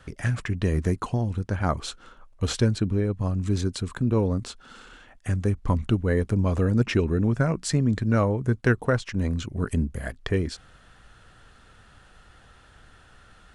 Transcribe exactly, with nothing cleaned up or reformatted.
After day, they called at the house, ostensibly upon visits of condolence, and they pumped away at the mother and the children without seeming to know that their questionings were in bad taste.